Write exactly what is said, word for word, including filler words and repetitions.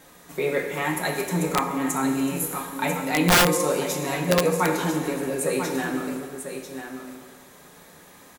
favorite pants. I get tons of compliments on these. I, I know they're still H and M. You'll find tons of differences at H and M.